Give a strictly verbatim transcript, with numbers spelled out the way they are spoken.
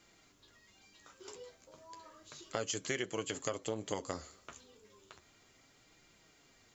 а четыре против картон тока